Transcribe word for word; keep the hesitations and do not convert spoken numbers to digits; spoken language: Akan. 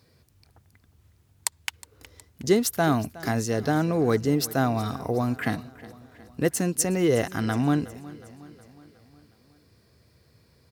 Jamestown kanziadan no wɔ Jamestown a ɔwɔ Nkran. Ne tenten yɛ anamon